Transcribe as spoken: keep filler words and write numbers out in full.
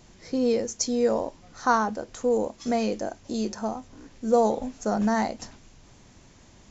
He still had to make it through the night.